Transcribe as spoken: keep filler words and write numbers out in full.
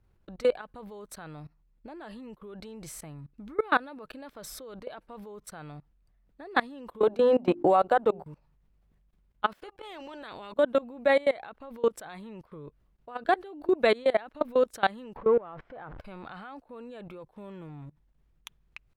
de Upper Volta no na na hinkro din de sen. Bra na Burkina Faso de Upper Volta no na na hinkro din de Ouagadougou. Afebe mu na Ouagadougou beye Upper Volta hinkro. Ouagadougou beye Upper Volta hinkro wa afe apem ahankro ne aduokron num.